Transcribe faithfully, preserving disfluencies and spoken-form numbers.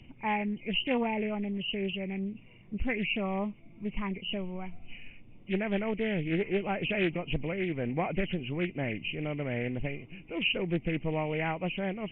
Um, it's still early on in the season, and I'm pretty sure we can get silverware. You never know, do you? you, you like I say, you've got to believe in what a difference a week makes, you know what I mean? I think there'll still be people only out there saying, no,